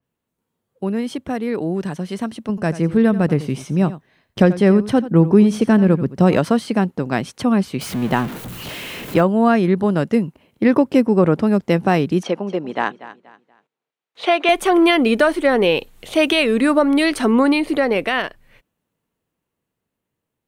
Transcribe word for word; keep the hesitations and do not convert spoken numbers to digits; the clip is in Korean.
오는 십팔 일 오후 다섯 시 삼십 분까지 훈련받을 수 있으며 결제 후 첫 로그인 시간으로부터 여섯 시간 동안 시청할 수 있습니다. 영어와 일본어 등 일곱 개 국어로 통역된 파일이 제공됩니다. 세계 청년 리더 수련회, 세계 의료법률 전문인 수련회가